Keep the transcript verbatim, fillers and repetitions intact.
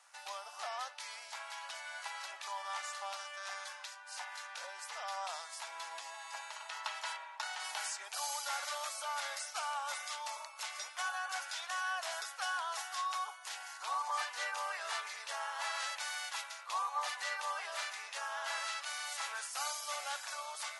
Guarda aquí, en todas partes estás tú. Si en una rosa estás tú, en cada respirar estás tú. ¿Cómo te voy a olvidar? ¿Cómo te voy a olvidar? Si besando la cruz